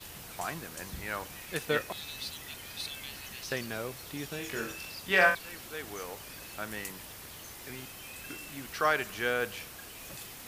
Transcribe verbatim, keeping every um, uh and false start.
find them. And you know, if they're say no, do you think, or yeah, they, they will. I mean, I mean, you try to judge